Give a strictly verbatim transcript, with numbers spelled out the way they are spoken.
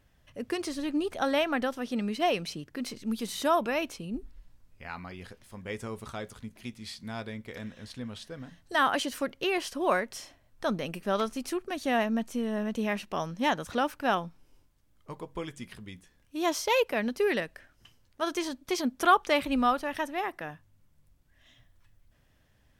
Kunst is natuurlijk niet alleen maar dat wat je in een museum ziet. Kunst is, moet je zo breed zien. Ja, maar je, van Beethoven ga je toch niet kritisch nadenken en, en slimmer stemmen? Nou, als je het voor het eerst hoort, dan denk ik wel dat het iets doet met, je, met, uh, met die hersenpan. Ja, dat geloof ik wel. Ook op politiek gebied? Ja, zeker, natuurlijk. Want het is, het is een trap tegen die motor, hij gaat werken.